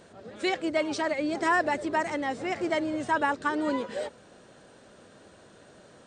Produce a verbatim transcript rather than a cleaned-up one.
فاقدة لشرعيتها باعتبار أنها فاقدة لنصابها القانوني.